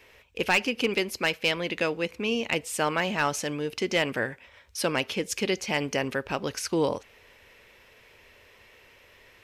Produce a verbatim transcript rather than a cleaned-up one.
If I could convince my family to go with me, I'd sell my house and move to Denver so my kids could attend Denver public schools.